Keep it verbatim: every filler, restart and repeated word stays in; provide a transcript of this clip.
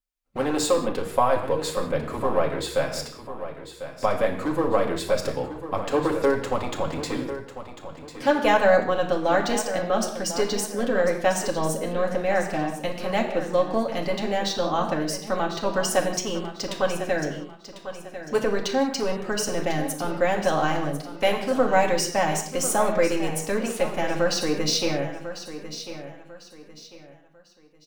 when an assortment of five books from Vancouver Writers Fest by Vancouver Writers Festival, October third, twenty twenty-two. Come gather at one of the largest and most prestigious literary festivals in North America and connect with local and international authors from October seventeenth to twenty-third. With a return to in-person events on Granville Island, Vancouver Writers Fest is celebrating its thirty-fifth anniversary this year.